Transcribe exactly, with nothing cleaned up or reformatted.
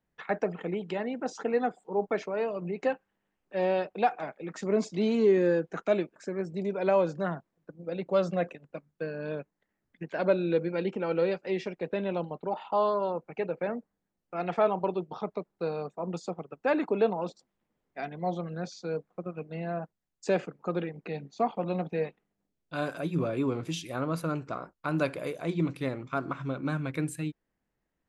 حتى في الخليج يعني، بس خلينا في اوروبا شويه وامريكا. آه لا الاكسبيرينس دي آه، بتختلف. الاكسبيرينس دي بيبقى لها وزنها، انت بيبقى ليك وزنك، انت ب- بتتقبل، بيبقى ليك الاولويه في اي شركه تانية لما تروحها، فكده فاهم. فانا فعلا برضو بخطط آه، في امر السفر ده، بتاعي كلنا اصلا يعني. معظم الناس آه، بتخطط ان هي تسافر بقدر الامكان، صح ولا انا بتهيألي؟ آه ايوه ايوه، مفيش يعني مثلا انت عندك اي اي مكان مهما مهما كان سيء،